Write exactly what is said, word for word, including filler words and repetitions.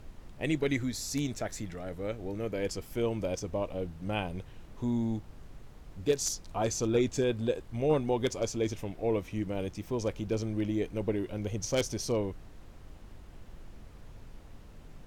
Anybody who's seen Taxi Driver will know that it's a film that's about a man who gets isolated, more and more gets isolated from all of humanity, feels like he doesn't really, nobody, and he decides to so